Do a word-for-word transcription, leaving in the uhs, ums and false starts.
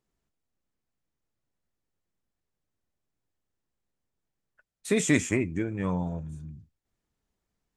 Sì, sì, sì, giugno.